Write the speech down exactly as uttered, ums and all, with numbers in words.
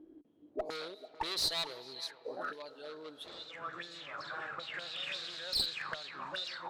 बीस साल हो गए। उसके बाद जो है वो